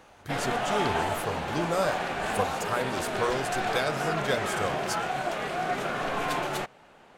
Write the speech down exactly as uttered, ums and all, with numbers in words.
Piece of jewelry from Blue Nile, from timeless pearls to dazzling gemstones.